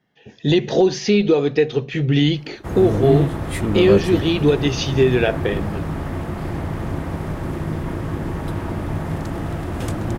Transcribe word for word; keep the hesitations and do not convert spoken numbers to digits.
Les procès doivent être publics, oraux, et un jury doit décider de la peine.